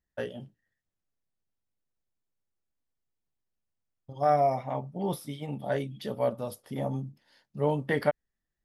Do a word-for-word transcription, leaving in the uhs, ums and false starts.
बताइए। हाँ हाँ, वो सीन भाई जबरदस्त थी। हम रोंगटे